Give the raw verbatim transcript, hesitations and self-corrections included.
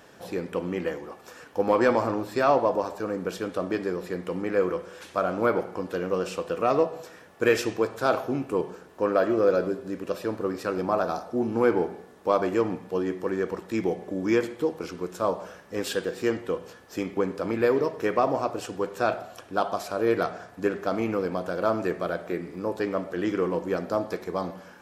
doscientos mil euros. Como habíamos anunciado, vamos a hacer una inversión también de doscientos mil euros para nuevos contenedores soterrados, presupuestar junto con la ayuda de la Diputación Provincial de Málaga un nuevo pabellón polideportivo cubierto, presupuestado en setecientos cincuenta mil euros, que vamos a presupuestar la pasarela del camino de Matagrande para que no tengan peligro los viandantes que van